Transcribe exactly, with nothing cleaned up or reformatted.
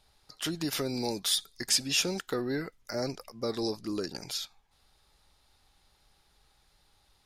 Three different modes: Exhibition, Career, and Battle of the Legends.